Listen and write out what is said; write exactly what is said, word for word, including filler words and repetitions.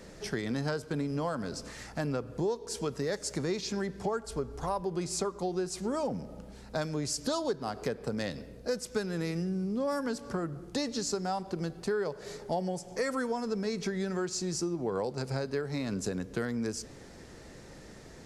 tree, and it has been enormous. And the books with the excavation reports would probably circle this room, and we still would not get them in. It's been an enormous, prodigious amount of material. Almost every one of the major universities of the world have had their hands in it during this